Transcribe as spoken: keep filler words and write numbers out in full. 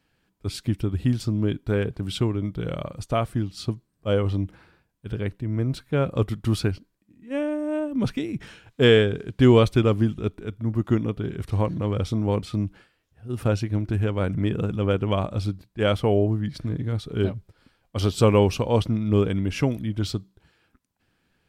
der skifter det hele tiden med, da, da vi så den der Starfield, så var jeg jo sådan, er det rigtige mennesker? Og du, du sagde, ja, måske. Øh, det er jo også det, der er vildt, at, at nu begynder det efterhånden at være sådan, hvor det sådan, jeg ved faktisk ikke, om det her var animeret, eller hvad det var. Altså, det er så overbevisende, ikke også? Øh, ja. Og så, så er der jo så også noget animation i det, så